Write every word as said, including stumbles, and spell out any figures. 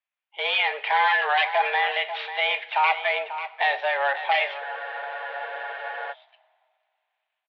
He in turn recommended Steve Topping as a replacement.